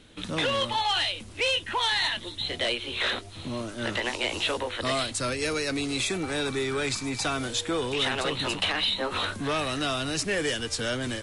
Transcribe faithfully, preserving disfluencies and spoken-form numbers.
Oh, Schoolboy! V-class! Oopsie daisy. Right, yeah. I better not get in trouble for this. Alright, so, yeah, well, I mean, you shouldn't really be wasting your time at school. Trying to win some cash, though. Well, I know, and it's near the end of term, isn't it?